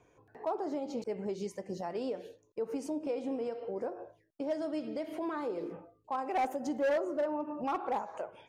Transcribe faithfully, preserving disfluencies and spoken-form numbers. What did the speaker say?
Quando a gente teve o registro da queijaria, eu fiz um queijo meia cura e resolvi defumar ele. Com a graça de Deus, veio uma, uma prata.